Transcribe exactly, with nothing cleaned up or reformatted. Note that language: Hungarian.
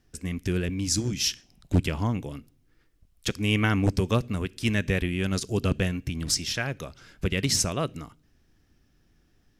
nem tőle mizújs kutya hangon? Csak némán mutogatna, hogy ki ne derüljön az odabenti nyuszisága? Vagy el is szaladna?